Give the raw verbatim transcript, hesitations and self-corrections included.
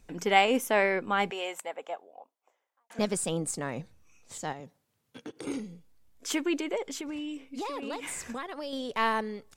today, so my beers never get warm. Never seen snow, so... Should we do that? Should we? Should yeah, we? let's. Why don't we? Um,